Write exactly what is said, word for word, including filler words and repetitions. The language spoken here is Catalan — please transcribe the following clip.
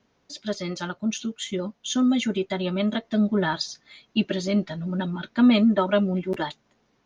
presents a la construcció són majoritàriament rectangulars i presenten un emmarcament d'obra motllurat.